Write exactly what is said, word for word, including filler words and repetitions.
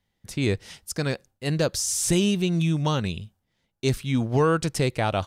It's going to end up saving you money if you were to take out a